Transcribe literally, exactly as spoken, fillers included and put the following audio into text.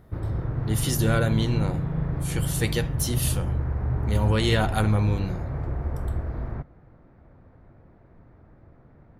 Les fils de Al-Amin furent faits captifs et envoyés à Al-Mamoun.